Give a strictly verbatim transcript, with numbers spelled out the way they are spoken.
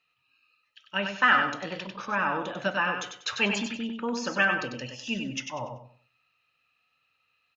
I found a little crowd of about twenty people surrounding the huge hall.